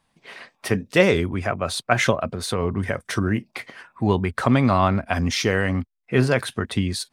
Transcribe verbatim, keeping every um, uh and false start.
Today, we have a special episode. We have Tariq, who will be coming on and sharing his expertise